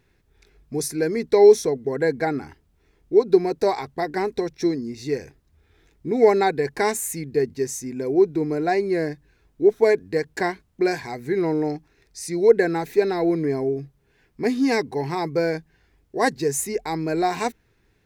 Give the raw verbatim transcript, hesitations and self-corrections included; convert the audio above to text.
Moslemitɔwo sɔgbɔ ɖe Ghana. Wo dometɔ akpa gãtɔ tso Niger. Nuwɔna ɖeka si ɖe dzesi le wo dome lae nye woƒe ɖeka kple havilɔlɔ̃ si woɖena fia na wo nɔewo. Mehiã gɔ̃ hã be woadze si ame la hafi